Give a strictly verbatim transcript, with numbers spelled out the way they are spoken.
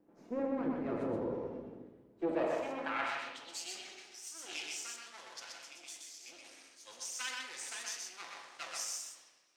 千万不要错过，就在新达体中心四零三号展厅举行，从三月三十一号到四。